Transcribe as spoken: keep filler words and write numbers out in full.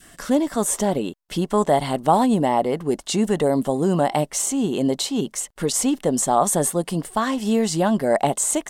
Clinical study, people that had volume added with Juvederm Voluma X C in the cheeks perceived themselves as looking five years younger at six